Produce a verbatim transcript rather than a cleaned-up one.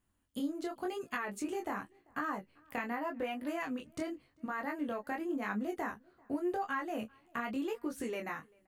ᱤᱧ ᱡᱚᱠᱷᱚᱱᱤᱧ ᱟᱹᱨᱡᱤ ᱞᱮᱫᱟ ᱟᱨ ᱠᱟᱱᱟᱲᱟ ᱵᱮᱝᱠ ᱨᱮᱭᱟᱜ ᱢᱤᱫᱴᱟᱝ ᱢᱟᱨᱟᱝ ᱞᱚᱠᱟᱨᱤᱧ ᱧᱟᱢ ᱞᱮᱫᱟ ᱩᱱᱫᱚ ᱟᱞᱮ ᱟᱹᱰᱤᱞᱮ ᱠᱩᱥᱤ ᱞᱮᱱᱟ ᱾